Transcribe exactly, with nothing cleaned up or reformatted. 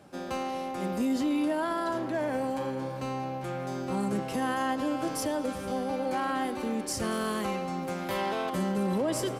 And here's a young girl on the kind of a telephone line through time, and the voice of